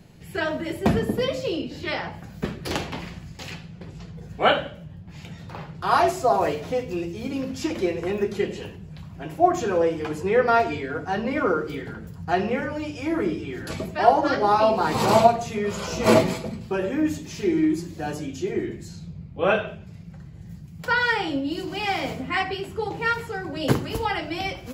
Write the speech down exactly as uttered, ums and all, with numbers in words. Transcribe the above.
So this is a sushi, chef. What? I saw a kitten eating chicken in the kitchen. Unfortunately, it was near my ear, a nearer ear, a nearly eerie ear. All the while my dog chews shoes. But whose shoes does he choose? What? Fine, you win. Happy school counselor week. We want to admit